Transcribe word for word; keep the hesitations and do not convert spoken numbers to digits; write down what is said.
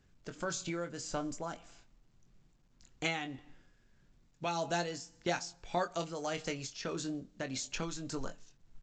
the first year of his son's life. And while that is, yes, part of the life that he's chosen, that he's chosen to live,